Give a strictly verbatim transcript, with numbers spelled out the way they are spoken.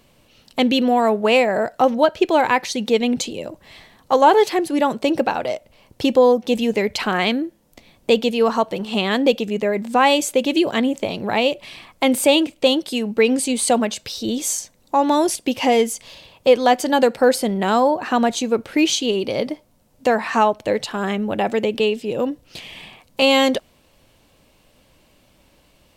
and be more aware of what people are actually giving to you. A lot of times we don't think about it. People give you their time, they give you a helping hand, they give you their advice, they give you anything, right? And saying thank you brings you so much peace almost, because it lets another person know how much you've appreciated their help, their time, whatever they gave you. And